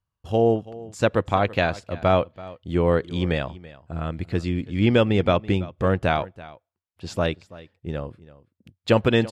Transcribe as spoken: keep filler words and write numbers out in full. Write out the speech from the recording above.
whole separate podcast about your email, um, because you, you emailed me about being burnt out, just like, you know, jumping into